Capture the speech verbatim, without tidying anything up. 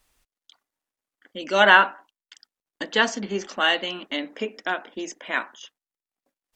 He got up, adjusted his clothing, and picked up his pouch.